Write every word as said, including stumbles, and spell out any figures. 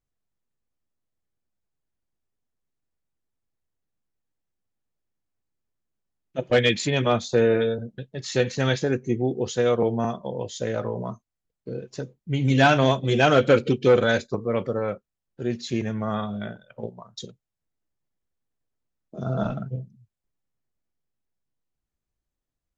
Ma poi nel cinema, se, se il cinema e serie T V o sei a Roma o sei a Roma. Eh, cioè, Mi- Milano, Milano è per tutto il resto, però per, per il cinema è Roma. Cioè. Eh,